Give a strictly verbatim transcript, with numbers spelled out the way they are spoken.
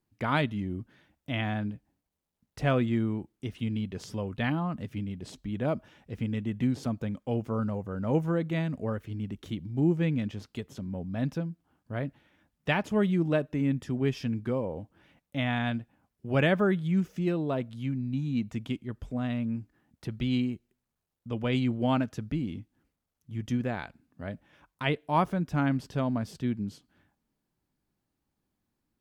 guide you and tell you if you need to slow down, if you need to speed up, if you need to do something over and over and over again, or if you need to keep moving and just get some momentum, right? That's where you let the intuition go. And whatever you feel like you need to get your playing to be the way you want it to be, you do that, right? I oftentimes tell my students,